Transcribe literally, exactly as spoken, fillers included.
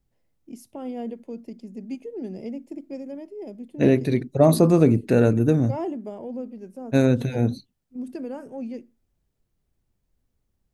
İspanya ile Portekiz'de bir gün mü ne? Elektrik verilemedi ya. Bütün ülke Elektrik Fransa'da da gitti herhalde değil mi? galiba olabilir. Zaten Evet, işte evet. muhtemelen o ya-